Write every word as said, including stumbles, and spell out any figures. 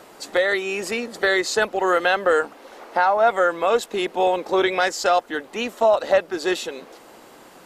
It's very easy. It's very simple to remember. However, most people, including myself, your default head position